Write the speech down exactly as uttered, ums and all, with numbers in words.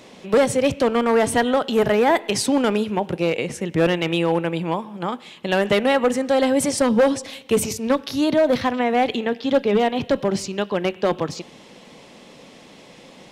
voy a hacer esto, no, no voy a hacerlo, y en realidad es uno mismo, porque es el peor enemigo uno mismo, ¿no? El noventa y nueve por ciento de las veces sos vos que decís, no quiero dejarme ver y no quiero que vean esto por si no conecto o por si...